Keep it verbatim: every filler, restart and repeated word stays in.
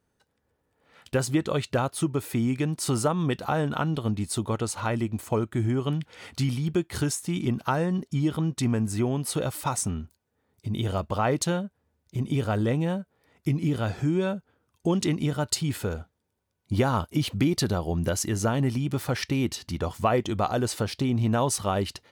Das wird euch dazu befähigen, zusammen mit allen anderen, die zu Gottes heiligen Volk gehören, die Liebe Christi in allen ihren Dimensionen zu erfassen, in ihrer Breite, in ihrer Länge, in ihrer Höhe und in ihrer Tiefe. Ja, ich bete darum, dass ihr seine Liebe versteht, die doch weit über alles Verstehen hinausreicht,